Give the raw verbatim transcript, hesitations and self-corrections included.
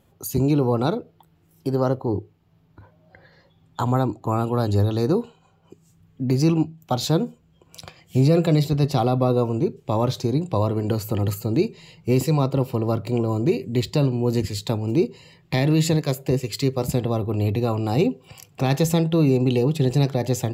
Single owner, ఇది వరకు అమ్మడం కొనడం కూడా జరగలేదు. డీజిల్ పర్సన్, ఇంజన్ కండిషన్ అయితే చాలా బాగా ఉంది. పవర్ స్టీరింగ్, పవర్ విండోస్తో నడుస్తుంది. ఏసీ మాత్రం ఫుల్ వర్కింగ్లో ఉంది. డిజిటల్ మ్యూజిక్ సిస్టమ్ ఉంది. టైర్ విషయానికి వస్తే సిక్స్టీ పర్సెంట్ వరకు నీట్గా ఉన్నాయి. క్రాచెస్ అంటూ ఏమీ లేవు, చిన్న చిన్న క్రాచెస్